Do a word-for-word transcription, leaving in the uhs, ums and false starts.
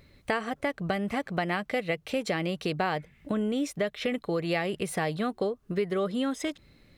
ताहतक बंधक बनाकर रखे जाने के बाद उन्नीस दक्षिण कोरियाई ईसाइयों को विद्रोहियों से